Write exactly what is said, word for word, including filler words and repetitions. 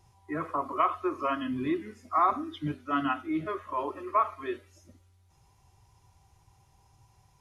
Er verbrachte seinen Lebensabend mit seiner Ehefrau in Wachwitz.